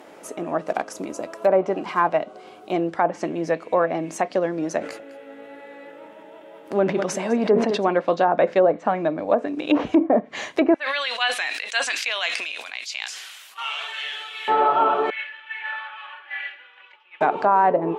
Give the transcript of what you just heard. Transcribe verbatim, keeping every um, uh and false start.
in Orthodox music, that I didn't have it in Protestant music or in secular music. When people say, oh, you did such a wonderful job, I feel like telling them it wasn't me. Because it really wasn't. It doesn't feel like me when I chant. I'm thinking about God and